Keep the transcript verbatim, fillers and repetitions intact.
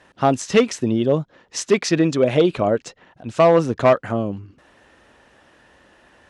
Hans takes the needle, sticks it into a hay cart, and follows the cart home.